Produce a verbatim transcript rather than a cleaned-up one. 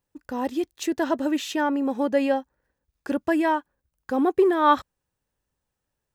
कार्यच्युतः भविष्यामि, महोदय। कृपया कमपि मा आह्वयन्तु।